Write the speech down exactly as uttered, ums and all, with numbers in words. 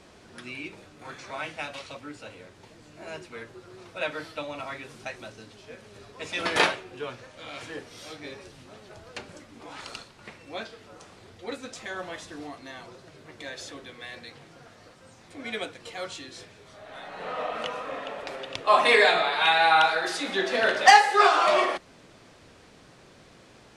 leave or try and have a chavrusa here. Eh, that's weird. Whatever. Don't want to argue with the type message. Hey, see you later. Enjoy. Uh, okay. What? What does the Terrormeister want now? That guy's so demanding. We'll meet him at the couches. Oh, hey, Rabbi. I uh, received your Terror text. Ezra!